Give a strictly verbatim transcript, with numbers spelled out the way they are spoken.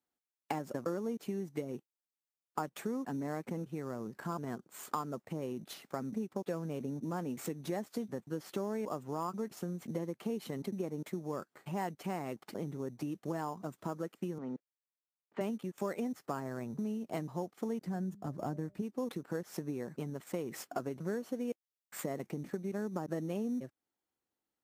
As of early Tuesday, a true American hero comments on the page from people donating money suggested that the story of Robertson's dedication to getting to work had tagged into a deep well of public feeling. Thank you for inspiring me and hopefully tons of other people to persevere in the face of adversity, said a contributor by the name of